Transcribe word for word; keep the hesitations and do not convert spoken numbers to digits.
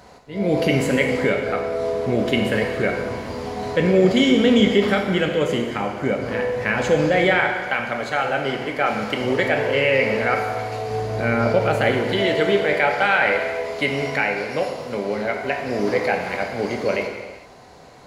นี่งูคิงสเน็กเผือกครับงูคิงสเน็กเผือกเป็นงูที่ไม่มีพิษครับมีลำตัวสีขาวเผือกนะฮะหาชมได้ยากตามธรรมชาติและมีพฤติกรรมกินงูด้วยกันเองนะครับพบอาศัยอยู่ที่ทวีปอเมริกาใต้กินไก่นกหนูนะครับและงูด้วยกันนะครับงูที่ตัวเล็ก